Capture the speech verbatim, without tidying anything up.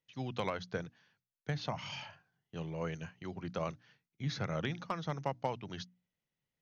juutalaisten Pesach, jolloin juhlitaan Israelin kansan vapautumista